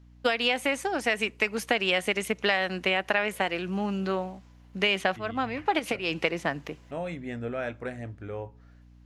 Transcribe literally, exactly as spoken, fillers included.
¿Tú harías eso? O sea, si te gustaría hacer ese plan de atravesar el mundo de esa forma, a mí me Sí, parecería interesante. no, y viéndolo a él, por ejemplo.